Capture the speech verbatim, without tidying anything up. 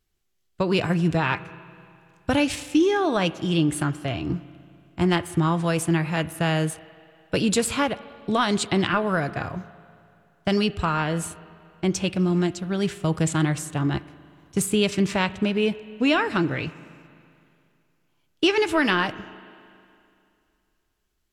But we argue back. But I feel like eating something. And that small voice in our head says, but you just had lunch an hour ago. Then we pause and take a moment to really focus on our stomach to see if, in fact, maybe we are hungry. Even if we're not,